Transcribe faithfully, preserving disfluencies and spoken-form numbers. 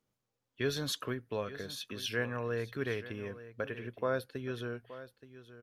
Using script blockers is generally a good idea, but it requires the user